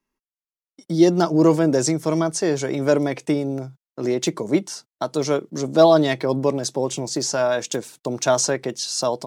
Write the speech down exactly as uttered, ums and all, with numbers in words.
jedna úroveň dezinformácie, že Ivermectin lieči COVID a to, že, že veľa nejaké odborné spoločnosti sa ešte v tom čase, keď sa o tom